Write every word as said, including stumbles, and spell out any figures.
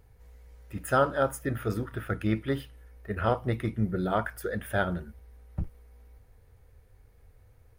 Die Zahnärztin versuchte vergeblich, den hartnäckigen Belag zu entfernen.